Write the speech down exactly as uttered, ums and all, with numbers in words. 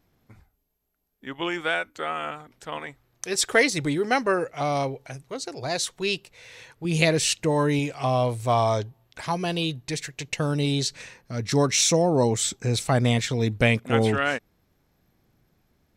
You believe that, uh, Tony? It's crazy, but you remember, uh, was it last week, we had a story of uh, how many district attorneys uh, George Soros has financially bankrolled. That's right.